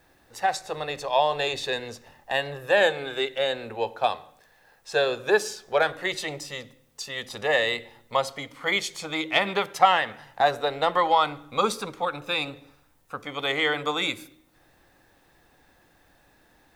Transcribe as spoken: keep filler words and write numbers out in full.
testimony to all nations, and then the end will come. So this, what I'm preaching to, to you today, must be preached to the end of time as the number one most important thing for people to hear and believe.